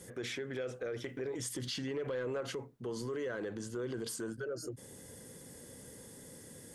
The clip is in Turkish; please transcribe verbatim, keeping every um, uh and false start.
yaklaşıyor. Biraz erkeklerin istifçiliğine bayanlar çok bozulur yani. Bizde öyledir. Sizde nasıl?